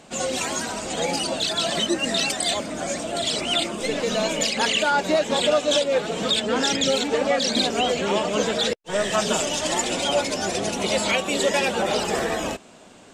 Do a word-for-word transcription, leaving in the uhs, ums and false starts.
একটা আছে সতেরোশো দেবেন সাড়ে তিনশো টাকা।